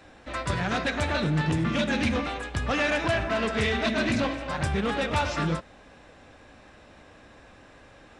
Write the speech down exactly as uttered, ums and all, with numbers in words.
Oye, no te cuenta lo que yo te digo. Oye, recuerda lo que yo te digo, para que no te pase lo